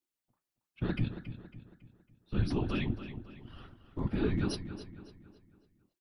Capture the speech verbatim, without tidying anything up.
Check it. Same something. Okay, guessing, guessing, guessing.